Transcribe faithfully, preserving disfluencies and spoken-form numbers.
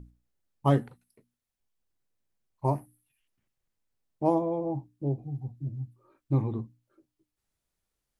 はい。あ、ああ、おほほほほなるほど。